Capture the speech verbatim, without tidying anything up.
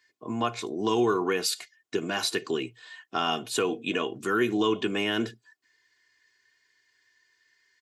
much lower risk domestically. Um, so, you know, very low demand.